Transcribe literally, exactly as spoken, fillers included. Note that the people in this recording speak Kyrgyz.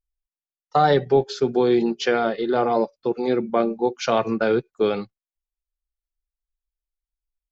Тай боксу боюнча эл аралык турнир Бангкок шаарында өткөн.